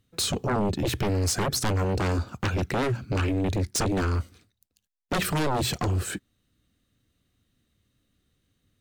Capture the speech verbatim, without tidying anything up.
und ich bin selbsternannter Allgemeinmediziner. Ich freue mich auf